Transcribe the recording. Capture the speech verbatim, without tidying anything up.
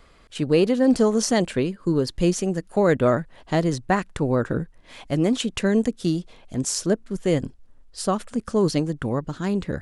She waited until the sentry, who was pacing the corridor, had his back toward her, and then she turned the key and slipped within, softly closing the door behind her.